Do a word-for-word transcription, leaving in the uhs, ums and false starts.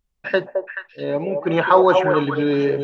ممكن يحوش من اللي